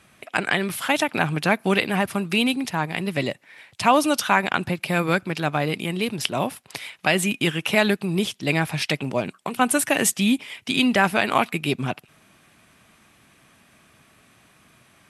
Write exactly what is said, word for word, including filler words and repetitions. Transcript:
An einem Freitagnachmittag wurde innerhalb von wenigen Tagen eine Welle. Tausende tragen Unpaid Care Work mittlerweile in ihren Lebenslauf, weil sie ihre Care-Lücken nicht länger verstecken wollen. Und Franziska ist die, die ihnen dafür einen Ort gegeben hat.